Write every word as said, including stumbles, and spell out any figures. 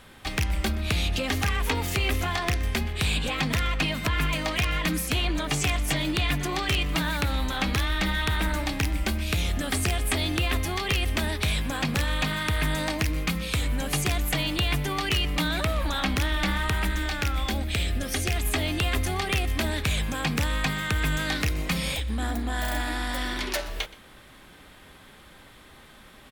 Кефафу фифа, я напеваю рядом с ним, но в сердце нету ритма, мама. Но в сердце нету ритма, мама. Но в сердце нету ритма, мама. Но в сердце нету ритма, мама, мама.